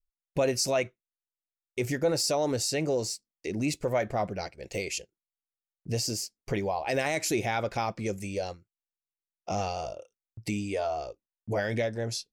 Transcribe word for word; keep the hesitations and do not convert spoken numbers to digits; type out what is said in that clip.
But it's like, if you're going to sell them as singles, at least provide proper documentation. This is pretty wild. And I actually have a copy of the um, uh, the uh, wiring diagrams